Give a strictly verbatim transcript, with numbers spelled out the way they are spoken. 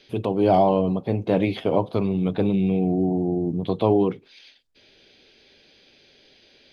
في طبيعة، مكان تاريخي أكتر من مكان إنه متطور.